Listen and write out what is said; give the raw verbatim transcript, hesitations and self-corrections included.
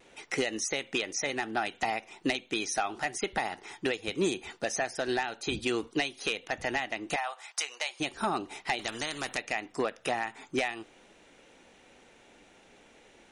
เขื่อนเซเปียนไส้น้ำน้อยแตกในปีสองพันสิบแปดด้วยเหตุนี้ประชาชนลาวที่อยู่ในเขตพัฒนาดังกล่าวจึงได้เรียกร้องให้ดำเนินมาตรการกวดกาอย่าง